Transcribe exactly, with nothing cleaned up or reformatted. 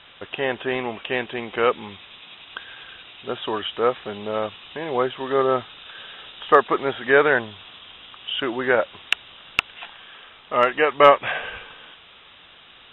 a canteen with a canteen cup and that sort of stuff. And uh, anyways, we're gonna start putting this together and see what we got. All right, got about